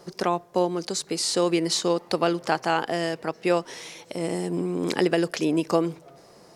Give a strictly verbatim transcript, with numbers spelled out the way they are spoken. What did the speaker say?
Purtroppo molto spesso viene sottovalutata eh, proprio ehm, a livello clinico.